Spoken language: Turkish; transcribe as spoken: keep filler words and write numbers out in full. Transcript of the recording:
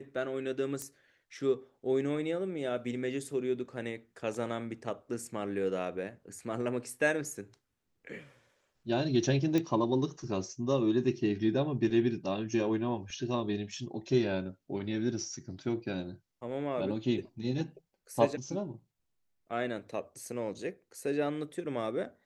Ben oynadığımız şu oyunu oynayalım mı ya? Bilmece soruyorduk hani kazanan bir tatlı ısmarlıyordu abi. Ismarlamak ister misin? Yani geçenkinde kalabalıktık aslında. Öyle de keyifliydi ama birebir daha önce oynamamıştık ama benim için okey yani. Oynayabiliriz. Sıkıntı yok yani. Tamam Ben abi. okeyim. Neyine? Kısaca Tatlısına mı? aynen tatlısını olacak. Kısaca anlatıyorum abi.